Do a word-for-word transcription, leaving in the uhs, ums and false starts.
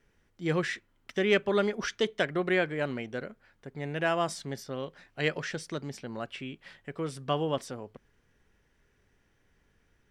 jehož, který je podle mě už teď tak dobrý jak Jan Majder, tak mě nedává smysl, a je o šest let, myslím, mladší, jako zbavovat se ho.